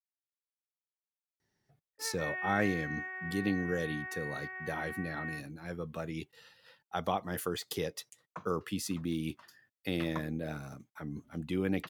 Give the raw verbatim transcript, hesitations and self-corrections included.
So I am getting ready to like dive down in. I have a buddy. I bought my first kit or P C B, and uh, I'm I'm doing a